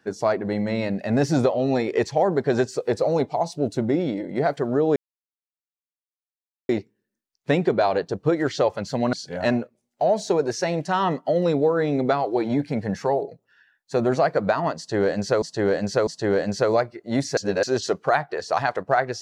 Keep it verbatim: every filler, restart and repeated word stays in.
it's like to be me. And, and this is the only, it's hard because it's, it's only possible to be you. You have to really think about it, to put yourself in someone else. Yeah. And also at the same time, only worrying about what you can control. So there's like a balance to it. And so to it. And so to it. And so like you said, it's just a practice. I have to practice